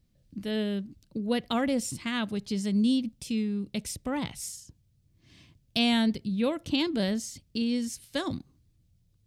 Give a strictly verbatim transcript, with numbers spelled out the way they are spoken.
the what artists have, which is a need to express. And your canvas is film.